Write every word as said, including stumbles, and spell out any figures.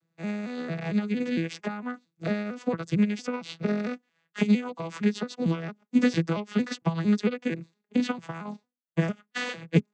Uh, en dan in de Eerste Kamer, uh, voordat hij minister was, uh, ging hij ook over dit soort onderwerpen. Er zit ook flinke spanning natuurlijk in, in zo'n verhaal. Ja. Ik